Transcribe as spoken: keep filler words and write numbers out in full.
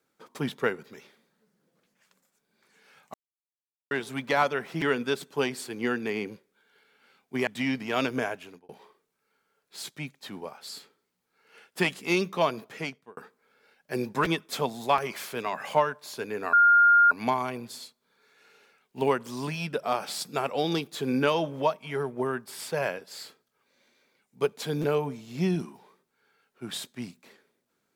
Please pray with me. As we gather here in this place in your name, we do the unimaginable. Speak to us. Take ink on paper and bring it to life in our hearts and in our minds. Lord, lead us not only to know what your word says, but to know you who speak.